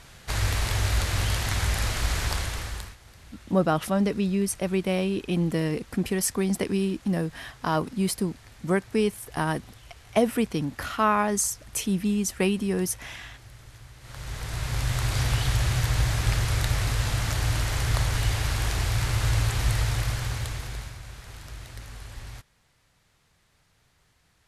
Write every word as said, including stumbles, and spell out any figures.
mobile phone that we use every day, in the computer screens that we, you know, uh, used to work with, uh, everything, cars, T Vs, radios.